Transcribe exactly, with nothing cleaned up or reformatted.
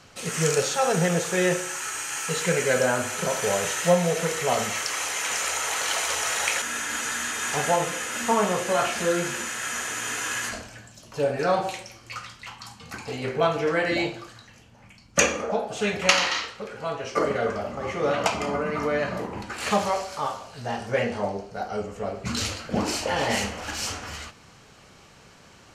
If you're in the southern hemisphere, it's going to go down clockwise. One more quick plunge. And one final flash through. Turn it off. Get your plunger ready. Pop the sink out. Put the plunger straight over. Make sure that doesn't go anywhere. Cover up that vent hole, that overflow. And